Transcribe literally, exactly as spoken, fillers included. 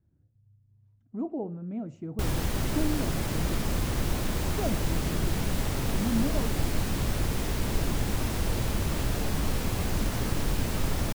如果我们没有学会尊重顺服，我们没有